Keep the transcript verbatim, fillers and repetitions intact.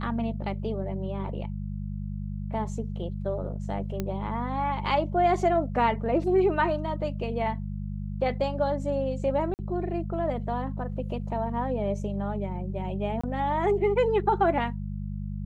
administrativo de mi área. Casi que todo. O sea que ya ahí puede hacer un cálculo. Ahí imagínate que ya, ya tengo, si, si ves mi currículo de todas las partes que he trabajado, ya decir, no, ya, ya, ya es una señora.